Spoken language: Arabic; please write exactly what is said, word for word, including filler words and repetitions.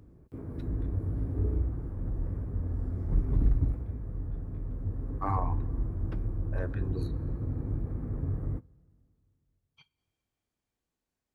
اه. آه، بالنسبة